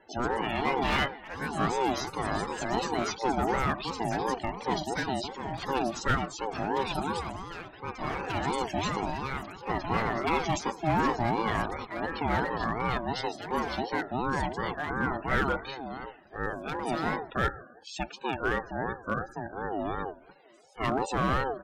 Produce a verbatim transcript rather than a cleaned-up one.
sixty